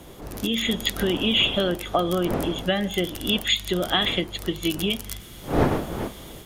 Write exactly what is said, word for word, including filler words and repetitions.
Исыӡқәа ишәҳәалак ҟалоит, избанзар, иԥшӡоу ахьӡқәа зегьы